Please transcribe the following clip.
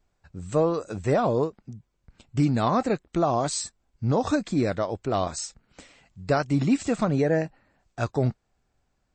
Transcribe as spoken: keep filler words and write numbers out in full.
wil wel die nadruk plaas, nog 'n keer daarop plaas, dat die liefde van die Here 'n